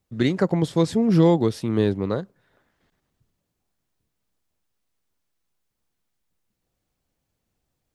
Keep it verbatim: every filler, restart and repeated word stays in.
Brinca como se fosse um jogo, assim mesmo, né?